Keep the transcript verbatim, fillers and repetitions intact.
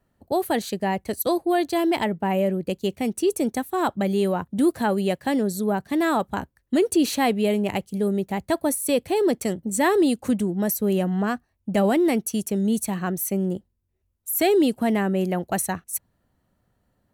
ƙofar shiga ta tsohuwar Jami'ar Bayero da ke kan titin Tafawa Ɓalewa, Dukawiya, Kano zuwa Kanawa Park. Minti sha biyar ne a kilomita takwas sai kai mutum. Za mu yi kudu maso yamma da wannan titin mita hamsin ne. Sai mu yi kwana mai lanƙwasa.